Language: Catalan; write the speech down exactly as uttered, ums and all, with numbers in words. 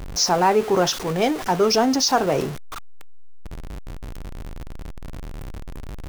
salari corresponent a dos anys de servei.